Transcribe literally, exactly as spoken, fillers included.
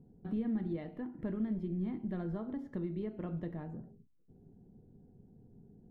tia Marieta per un enginyer de les obres que vivia prop de casa.